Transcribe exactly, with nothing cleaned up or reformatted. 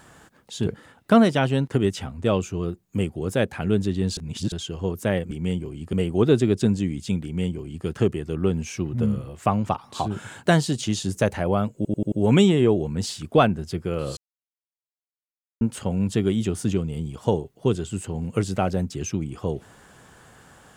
是。刚才嘉轩特别强调说，美国在谈论这件事情的时候，在里面有一个美国的这个政治语境里面有一个特别的论述的方法。嗯、好，是但是其实在台湾，我我们也有我们习惯的这个，从这个一九四九年以后，或者是从二次大战结束以后，